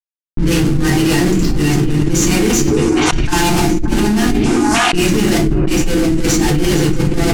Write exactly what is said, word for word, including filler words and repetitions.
de materiales de seres a la persona que es del empresario de